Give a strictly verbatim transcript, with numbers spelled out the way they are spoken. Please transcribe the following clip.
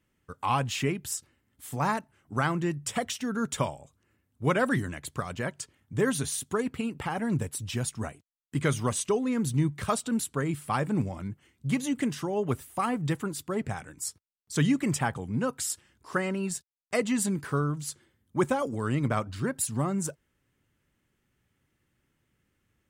odd shapes, flat, rounded, textured, or tall. Whatever your next project, there's a spray paint pattern that's just right. Because Rust-Oleum's new Custom Spray five in one gives you control with five different spray patterns. So you can tackle nooks, crannies, edges, and curves without worrying about drips, runs,